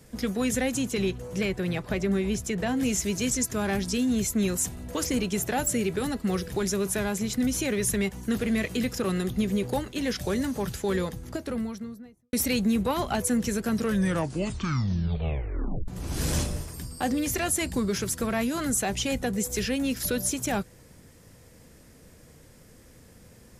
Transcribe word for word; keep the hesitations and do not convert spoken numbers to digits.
любой из родителей. Для этого необходимо ввести данные и свидетельство о рождении СНИЛС. После регистрации ребенок может пользоваться различными сервисами, например, электронным дневником или школьным портфолио, в котором можно узнать средний балл, оценки за контрольные работы. Администрация Куйбышевского района сообщает о достижениях в соцсетях.